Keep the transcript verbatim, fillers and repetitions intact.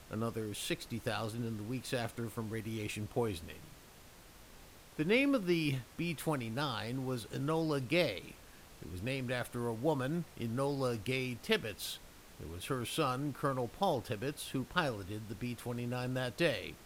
another sixty thousand in the weeks after from radiation poisoning. The name of the B twenty-nine was Enola Gay. It was named after a woman, Enola Gay Tibbets. It was her son, Colonel Paul Tibbets, who piloted the B twenty-nine that day.